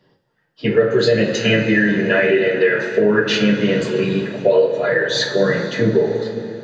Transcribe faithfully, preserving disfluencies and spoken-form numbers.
He represented Tampere United in their four Champions League qualifiers, scoring two goals.